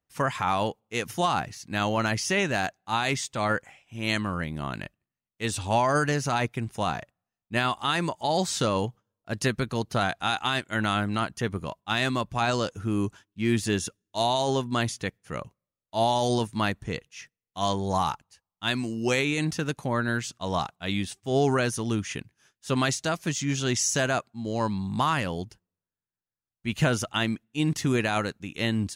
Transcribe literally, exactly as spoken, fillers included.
for how it flies. Now, when I say that, I start hammering on it as hard as I can fly it. Now, I'm also a typical type, I, I, or no, I'm not typical. I am a pilot who uses all of my stick throw, all of my pitch, a lot. I'm way into the corners a lot. I use full resolution. So my stuff is usually set up more mild because I'm into it out at the end